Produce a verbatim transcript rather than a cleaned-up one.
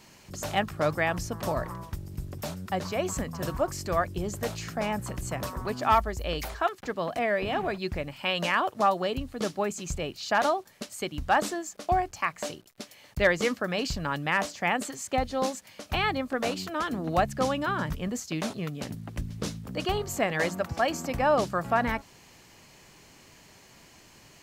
and program support. Adjacent to the bookstore is the Transit Center, which offers a comfortable area where you can hang out while waiting for the Boise State Shuttle, city buses, or a taxi. There is information on mass transit schedules and information on what's going on in the Student Union. The Game Center is the place to go for fun activities.